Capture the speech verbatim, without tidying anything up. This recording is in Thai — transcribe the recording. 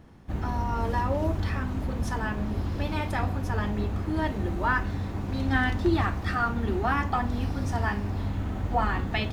เอ่อแล้วทางคุณสรัญไม่แน่ใจว่าคุณสรัญมีเพื่อนหรือว่ามีงานที่อยากทำหรือว่าตอนนี้คุณสรัญหวานไป